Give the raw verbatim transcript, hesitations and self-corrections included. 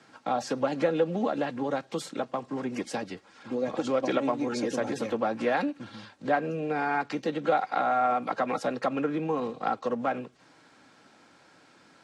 Uh, sebahagian lembu adalah dua ratus lapan puluh ringgit saja. dua ratus lapan puluh ringgit saja satu bahagian. Uh-huh. Dan uh, kita juga uh, akan melaksanakan menerima uh, korban